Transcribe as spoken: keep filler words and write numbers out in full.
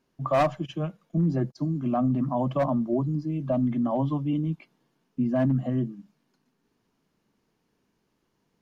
Die fotografische Umsetzung gelang dem Autor am Bodensee dann genauso wenig wie seinem Helden.